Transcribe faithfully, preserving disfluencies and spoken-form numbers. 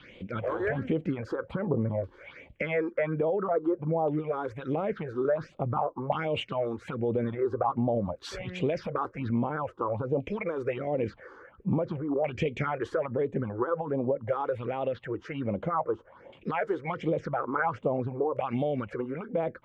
I turned fifty in September, man. And and the older I get, the more I realize that life is less about milestones, Sybil, than it is about moments. Right. It's less about these milestones, as important as they are, as much as we want to take time to celebrate them and revel in what God has allowed us to achieve and accomplish. Life is much less about milestones and more about moments. I mean, you look back